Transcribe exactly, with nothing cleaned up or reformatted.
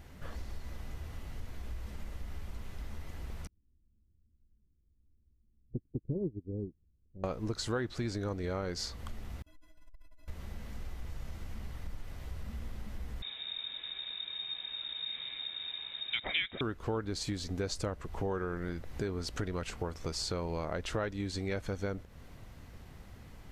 The colors are great. Uh, it looks very pleasing on the eyes. To record this using desktop recorder, and it, it was pretty much worthless, so uh, I tried using F F M